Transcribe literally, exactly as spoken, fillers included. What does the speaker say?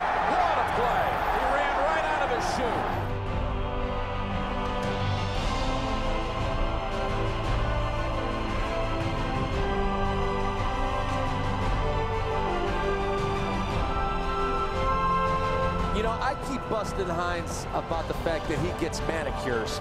What a play. He ran right out of his shoe. You know, I keep busting Hines about the fact that he gets manicures.